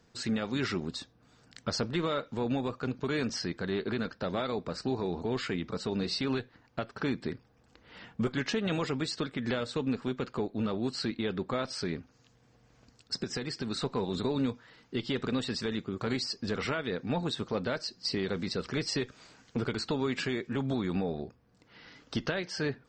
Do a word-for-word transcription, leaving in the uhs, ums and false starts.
не выжывуць. Асабліва ва ўмовах канкурэнцыі, калі рынак тавараў, паслугаў, грошай і працоўнай сілы адкрыты. Выключэнне можа быць толькі для асобных выпадкаў у навуцы і адукацыі. Спецыялісты высокага ўзроўню, якія прыносяць вялікую карысць дзяржаве, могуць выкладаць ці рабіць адкрыцці, выкарыстоўваючы любую мову. Кітайцы,